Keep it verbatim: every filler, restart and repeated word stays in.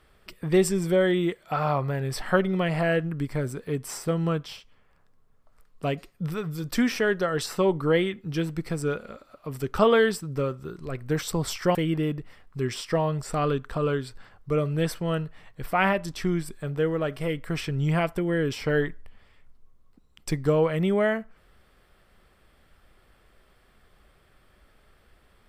this is very, oh man, it's hurting my head because it's so much, like the, the two shirts are so great just because of, of the colors, the, the like they're so strong, faded, they're strong, solid colors. But on this one, if I had to choose and they were like, hey, Christian, you have to wear a shirt to go anywhere,